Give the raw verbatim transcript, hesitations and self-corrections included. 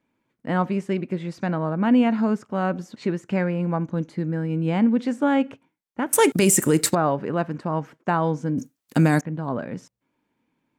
And obviously, because she spent a lot of money at host clubs, she was carrying one point two million yen, which is like, that's like basically twelve, eleven, twelve thousand American dollars.